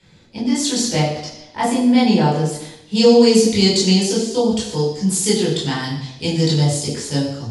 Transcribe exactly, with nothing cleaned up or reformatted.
In this respect, as in many others, he always appeared to me as a thoughtful, considerate man in the domestic circle.